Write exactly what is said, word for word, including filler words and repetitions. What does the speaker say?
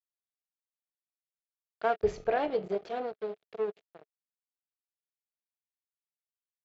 Как исправить затянутую строчку?